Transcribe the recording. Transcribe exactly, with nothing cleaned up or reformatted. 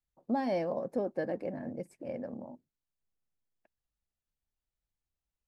前を通っただけなんですけれども。